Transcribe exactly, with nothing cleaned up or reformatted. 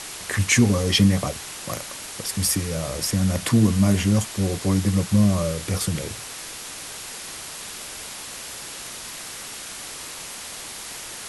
culture euh, générale. Voilà. Parce que c'est euh, c'est un atout euh, majeur pour, pour le développement euh, personnel.